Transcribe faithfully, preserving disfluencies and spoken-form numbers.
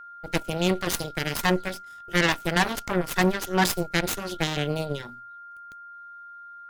acontecimientos interesantes relacionados con los años más intensos del niño.